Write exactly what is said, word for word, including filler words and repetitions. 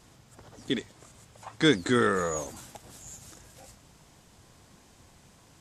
Get it. Good girl.